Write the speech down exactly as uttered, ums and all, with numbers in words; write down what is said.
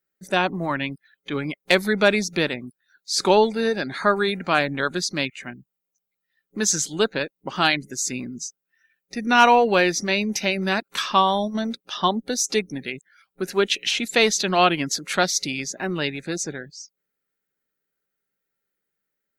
that morning doing everybody's bidding, scolded and hurried by a nervous matron. Missus Lippett, behind the scenes, did not always maintain that calm and pompous dignity with which she faced an audience of trustees and lady visitors.